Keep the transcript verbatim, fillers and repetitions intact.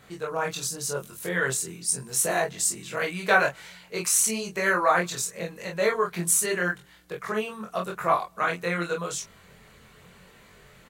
the righteousness of the Pharisees and the Sadducees, right? You got to exceed their righteousness. And, and they were considered the cream of the crop, right? They were the most